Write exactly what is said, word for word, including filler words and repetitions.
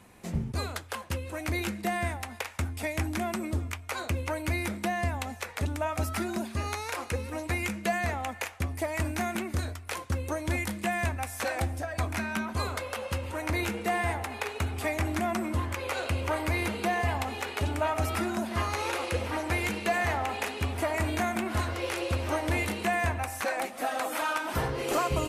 Bring me down, can't none bring me down. Your love is too high. Bring me down, can't none bring me down. I said, bring me down, can't none bring me down. Your love is too high. Bring me down, can't none bring me down. I said,